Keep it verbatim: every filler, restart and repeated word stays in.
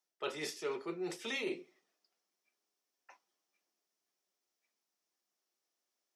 but he still couldn't flee.